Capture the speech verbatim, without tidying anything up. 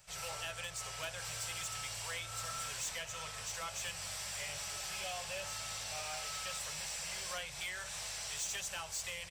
Evidence the weather continues to be great in terms of their schedule of construction, and you see all this, uh, it's just from this view right here, it's just outstanding.